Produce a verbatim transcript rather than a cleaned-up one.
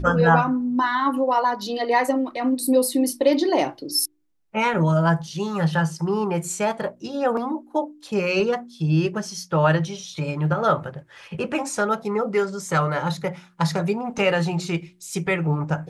Eu Mandava. amava o Aladdin. Aliás, é um, é um dos meus filmes prediletos. Era o Aladdin, a Jasmine, etcétera. E eu encoquei aqui com essa história de gênio da lâmpada. E pensando aqui, meu Deus do céu, né? Acho que, acho que a vida inteira a gente se pergunta,